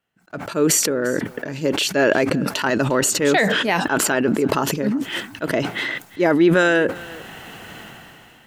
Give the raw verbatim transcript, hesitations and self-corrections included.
a post or a hitch that I can tie the horse to? Sure, yeah. Outside of the apothecary? Mm-hmm. Okay. Yeah, Riva